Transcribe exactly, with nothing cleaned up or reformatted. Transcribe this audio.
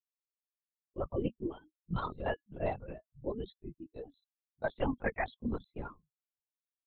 La pel·lícula, malgrat rebre bones crítiques, va ser un fracàs comercial.